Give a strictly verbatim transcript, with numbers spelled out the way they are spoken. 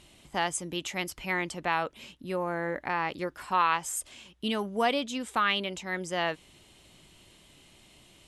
us and be transparent about your uh, your costs. You know, what did you find in terms of